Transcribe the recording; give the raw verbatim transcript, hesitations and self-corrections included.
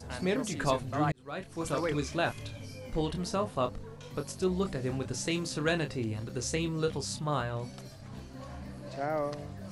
Smerdyakov drew his right foot up to his left, pulled himself up, but still looked at him with the same serenity and the same little smile. Ciao.